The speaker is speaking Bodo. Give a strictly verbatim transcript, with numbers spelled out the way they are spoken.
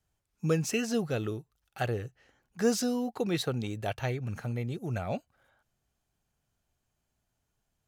मोनसे जौगालु आरो गोजौ कमिसननि दाथाइ मोनखांनायनि उनाव।